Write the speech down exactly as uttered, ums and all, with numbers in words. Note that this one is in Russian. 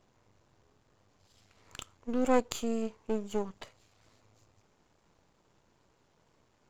дураки идет